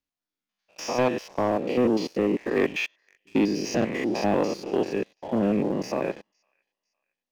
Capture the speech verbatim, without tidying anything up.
Sides on Hills Acreage uses central power sources on one side.